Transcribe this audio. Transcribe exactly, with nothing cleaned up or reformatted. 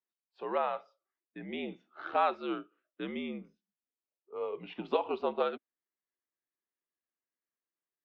saras, it means chazer, it means uh, mishkav zocher sometimes.